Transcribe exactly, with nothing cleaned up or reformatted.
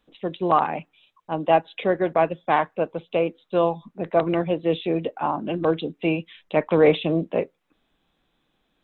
for July. Um, that's triggered by the fact that the state still, the governor has issued um, an emergency declaration that